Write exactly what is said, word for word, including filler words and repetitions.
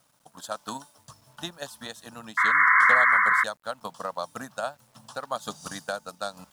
dua puluh satu, tim S B S Indonesia telah mempersiapkan beberapa berita, termasuk berita tentang